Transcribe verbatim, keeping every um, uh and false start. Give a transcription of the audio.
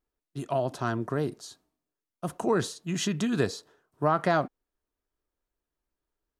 the all-time greats. Of course, you should do this. Rock out